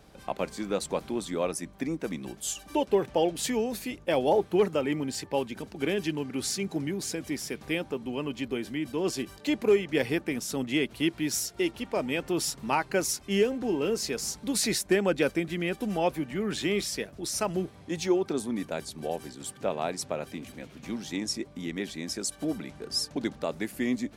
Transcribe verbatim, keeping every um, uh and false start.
a partir das quatorze horas e trinta minutos. doutor Paulo Ciuffi é o autor da Lei Municipal de Campo Grande, número cinco mil cento e setenta, do ano de dois mil e doze, que proíbe a retenção de equipes, equipamentos, macas e ambulâncias do Sistema de Atendimento Móvel de Urgência, o SAMU, e de outras unidades móveis e hospitalares para atendimento de urgência e emergências públicas. O deputado defende